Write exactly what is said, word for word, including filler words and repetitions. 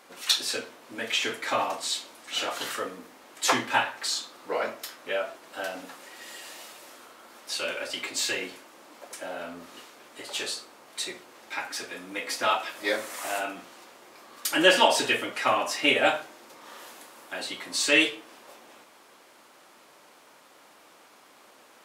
It's a mixture of cards shuffled from two packs. Right. Yeah. Um, so as you can see, um, it's just two packs have been mixed up. Yeah. Um, and there's lots of different cards here, as you can see.